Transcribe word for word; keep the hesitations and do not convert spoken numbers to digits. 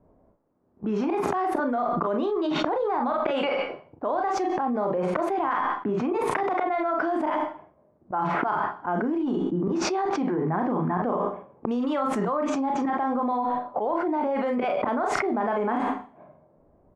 ビジネスパーソンのごにんにひとりが持っている東田出版のベストセラービジネスカタカナ語講座、バッファ、アグリー、イニシアチブなどなど、耳を素通りしがちな単語も豊富な例文で楽しく学べます。